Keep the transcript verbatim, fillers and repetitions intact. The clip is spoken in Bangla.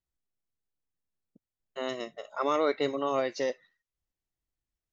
হ্যাঁ হ্যাঁ হ্যাঁ, আমারও এটাই মনে হয় যে